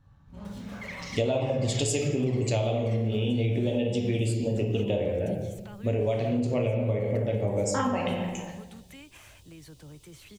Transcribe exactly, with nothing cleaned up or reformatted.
ఎలా దుష్టశక్తులు ఇప్పుడు చాలామందిని నెగిటివ్ ఎనర్జీ పీడిస్తుందని చెప్తుంటారు కదా, మరి వాటి నుంచి వాళ్ళని బయటపడడానికి అవకాశం?